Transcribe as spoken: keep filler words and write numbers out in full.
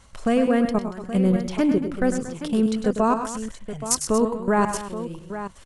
Play went on, and an attendant present came to the box and spoke wrathfully.